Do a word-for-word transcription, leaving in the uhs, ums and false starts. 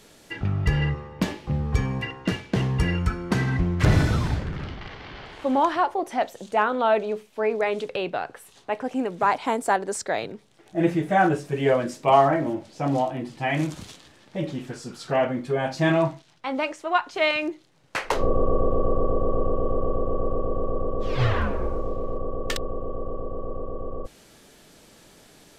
For more helpful tips, download your free range of ebooks by clicking the right-hand side of the screen. And if you found this video inspiring or somewhat entertaining, thank you for subscribing to our channel. And thanks for watching!